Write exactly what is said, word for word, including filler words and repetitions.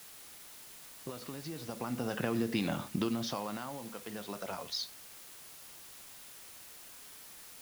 L'església és de planta de creu llatina, d'una sola nau amb capelles laterals.